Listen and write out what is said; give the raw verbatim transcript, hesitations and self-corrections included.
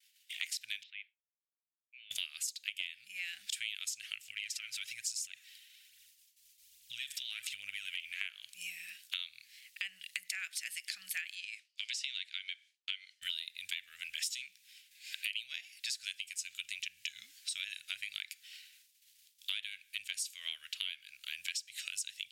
exponentially more vast again yeah. between us now and forty years' time. So I think it's just like, live the life you want to be living now. Yeah. Um, and adapt as it comes at you. Obviously, like, I'm a, I'm really in favour of investing anyway, just because I think it's a good thing to do. So I, I think, like, I don't invest for our retirement. I invest because I think